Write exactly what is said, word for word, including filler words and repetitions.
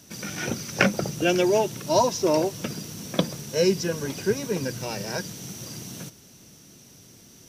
Then the rope also aids in retrieving the kayak.